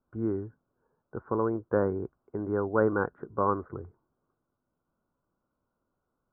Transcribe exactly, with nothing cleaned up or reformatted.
debut the following day in the away match at Barnsley.